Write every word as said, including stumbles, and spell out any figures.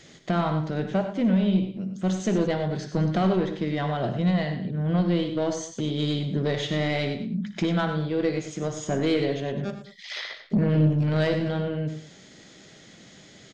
Tanto, infatti noi forse lo diamo per scontato perché viviamo alla fine in uno dei posti dove c'è il clima migliore che si possa avere, cioè, mm, noi non,